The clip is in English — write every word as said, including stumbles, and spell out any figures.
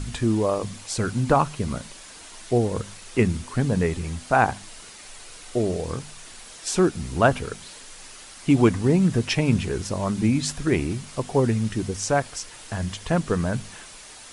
to a certain document, or incriminating fact, or certain letters. He would ring the changes on these three according to the sex and temperament